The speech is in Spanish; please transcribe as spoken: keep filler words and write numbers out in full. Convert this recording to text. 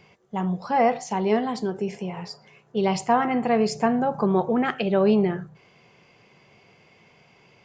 La mujer salió en las noticias y la estaban entrevistando como una heroína.